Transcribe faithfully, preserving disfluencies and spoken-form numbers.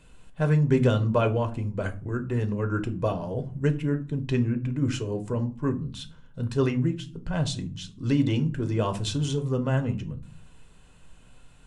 Having begun by walking backward in order to bow, Richard continued to do so from prudence, until he reached the passage leading to the offices of the management.